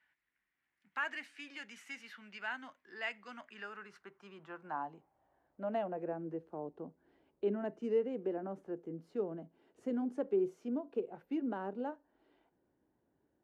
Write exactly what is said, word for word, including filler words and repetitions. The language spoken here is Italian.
Padre e figlio distesi su un divano leggono i loro rispettivi giornali. Non è una grande foto e non attirerebbe la nostra attenzione se non sapessimo che a firmarla